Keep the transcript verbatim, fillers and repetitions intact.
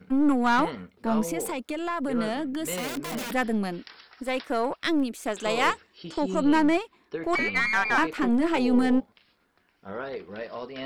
न'आव गंसे साइकेल लाबोनो गोसो जादोंमोन जायखौ आंनि फिसाज्लाया थख्रबनानै थांनो हायोमोन